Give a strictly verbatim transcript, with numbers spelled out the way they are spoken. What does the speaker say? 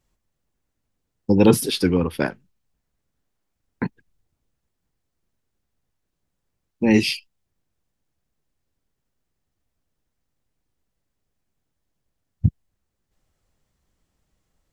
ما درستش تجارة فعلا. ماشي.